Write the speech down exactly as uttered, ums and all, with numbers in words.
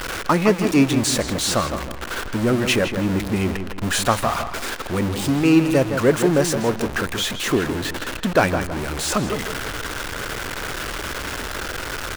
I had the agent's second son, the younger chap we nicknamed Mustafa, when he made that dreadful mess about the Turkish securities to dine with me on Sunday.